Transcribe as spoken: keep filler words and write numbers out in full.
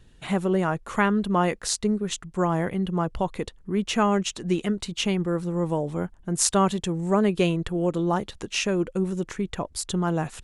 Heavily I crammed my extinguished briar into my pocket, recharged the empty chamber of the revolver, and started to run again toward a light that showed over the treetops to my left.